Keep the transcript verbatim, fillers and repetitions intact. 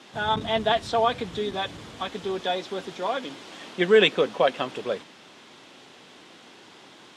um, and that so I could do that. I could do a day's worth of driving. You really could, quite comfortably.